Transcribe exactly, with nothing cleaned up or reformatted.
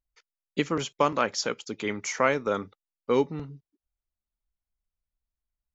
If a responder accepts the game try then open